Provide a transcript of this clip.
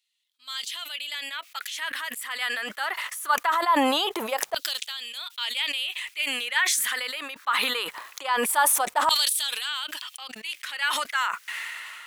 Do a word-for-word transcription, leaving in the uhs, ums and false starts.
माझ्या वडिलांना पक्षाघात झाल्यानंतर स्वतःला नीट व्यक्त करता न आल्याने ते निराश झालेले मी पाहिले. त्यांचा स्वतःवरचा राग अगदी खरा होता.